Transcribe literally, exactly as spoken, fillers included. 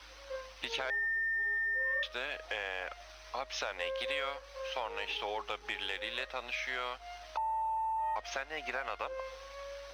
Hikaye işte e, hapishaneye giriyor. Sonra işte orada birileriyle tanışıyor. Hapishaneye giren adam